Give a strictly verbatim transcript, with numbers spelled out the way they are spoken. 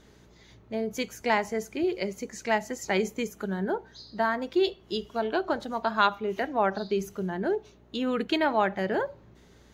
నేను six గ్లాసెస్కి six glasses rice తీసుకున్నాను. దానికి ఈక్వల్గా కొంచెం ఒక హాఫ్ లీటర్ వాటర్ తీసుకున్నాను. ఈ ఉడికిన వాటర్